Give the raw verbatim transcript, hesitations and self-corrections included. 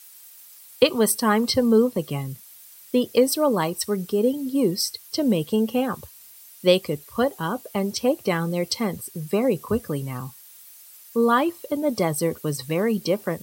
It was time to move again. The Israelites were getting used to making camp. They could put up and take down their tents very quickly now. Life in the desert was very different